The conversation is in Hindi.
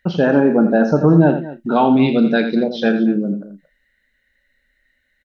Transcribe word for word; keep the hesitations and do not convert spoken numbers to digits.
तो शहर में ही बनता है, ऐसा थोड़ी ना गांव में ही बनता है, किला शहर में नहीं बनता।